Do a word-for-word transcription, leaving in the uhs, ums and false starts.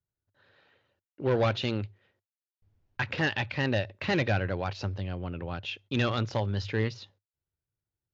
we're watching. I kind I kind of kind of got her to watch something I wanted to watch. You know, Unsolved Mysteries.